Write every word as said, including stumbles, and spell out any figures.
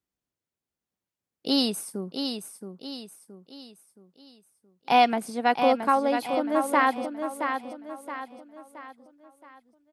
Isso, isso, isso, isso, isso. É, mas você já vai colocar o leite condensado, condensado, condensado, condensado, condensado.